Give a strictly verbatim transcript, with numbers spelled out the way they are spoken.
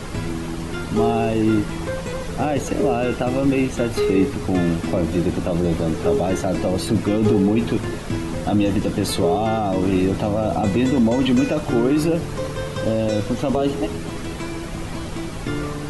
Mas... Ai, sei lá, eu tava meio insatisfeito com, com a vida que eu tava levando no trabalho, sabe? Tava sugando muito a minha vida pessoal e eu tava abrindo mão de muita coisa é, com o trabalho, né?